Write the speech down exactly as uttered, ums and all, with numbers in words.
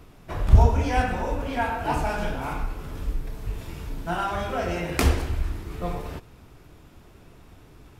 オークリア、オークリア、ラスさんじゅうなな。なな割ぐらいでええねん。どうも。